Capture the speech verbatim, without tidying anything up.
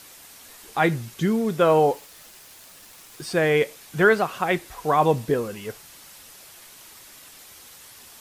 I do, though, say there is a high probability, if